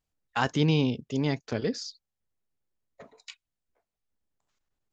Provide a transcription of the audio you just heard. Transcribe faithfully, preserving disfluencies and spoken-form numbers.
Ah, ¿tiene, tiene actuales?